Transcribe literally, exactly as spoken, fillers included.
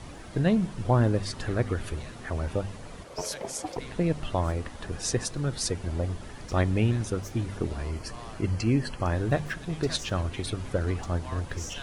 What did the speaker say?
The name wireless telegraphy, however, is specifically applied to a system of signalling by means of ether waves induced by electrical discharges of very high voltage.